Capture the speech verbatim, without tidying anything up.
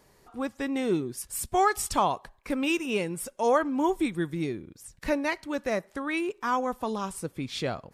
with the news, sports talk, comedians, or movie reviews. Connect with that three-hour philosophy show.